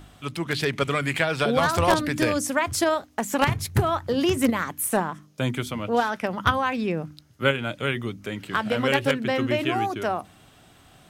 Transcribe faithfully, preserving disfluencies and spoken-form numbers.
Tu che sei padrone di casa, il nostro ospite. Welcome to Srečko, Srečko Lizinac. Thank you so much. Welcome. How are you? Very nice, very good, thank you. Abbiamo I'm dato very il benvenuto.